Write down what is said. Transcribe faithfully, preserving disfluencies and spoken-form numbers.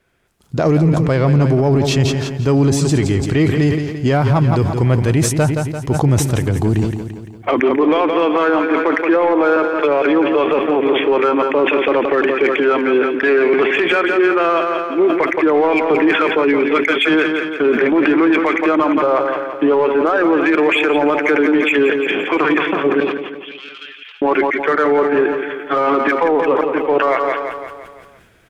د اوریدونکو پیغامونه به واورئ چې د ولسي جرګې پریکړې یا هم د حکومت دریځ ته په کومه سترګه ګوري. عبدالله زاده یم د پکتیا ولایت ایوب زاده ولسوالۍ نه تاسو سره په اړیکه کې یم. د ولسي جرګې نه موږ پکتیاوال په دې خفه یو ځکه چې زموږ د لویې پکتیا نه هم د یوازینی وزیر وشیر محمد کریمي چې رئیس معرفي کړی و د دفاع وزارت لپاره